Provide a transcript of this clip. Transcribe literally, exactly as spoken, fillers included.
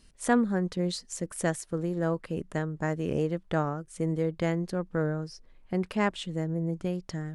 Some hunters successfully locate them by the aid of dogs in their dens or burrows and capture them in the daytime.